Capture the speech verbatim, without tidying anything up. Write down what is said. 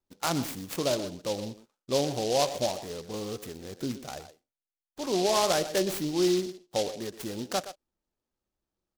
暗时出来运动，拢互我看到无情的对待。不如我来展示位，互热情甲